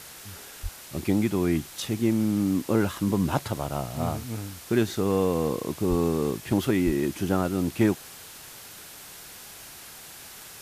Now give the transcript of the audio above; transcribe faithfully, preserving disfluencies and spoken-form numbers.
경기도의 책임을 한번 맡아봐라. 음, 음. 그래서 그 평소에 주장하던 개혁